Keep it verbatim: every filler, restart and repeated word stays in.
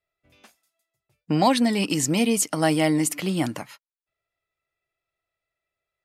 Можно ли измерить лояльность клиентов?